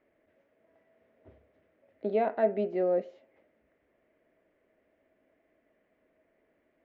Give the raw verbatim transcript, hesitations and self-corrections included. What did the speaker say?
Я обиделась.